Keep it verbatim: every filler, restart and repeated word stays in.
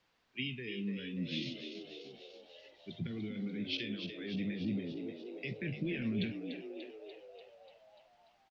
Ride una in giro. Lo spettacolo doveva andare in scena un paio di mesi dopo e per cui erano già